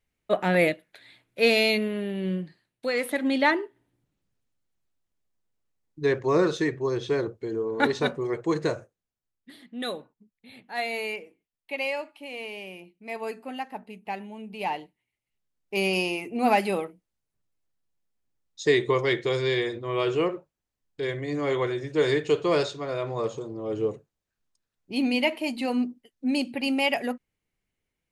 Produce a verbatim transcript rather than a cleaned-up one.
O- A ver, en, ¿puede ser Milán? De poder, sí, puede ser, pero esa es tu respuesta. No. Eh, creo que me voy con la capital mundial, eh, Nueva York. Sí, correcto, es de Nueva York, de mil novecientos cuarenta y tres. De hecho, todas las semanas de moda son en Nueva York. Y mira que yo, mi primer, lo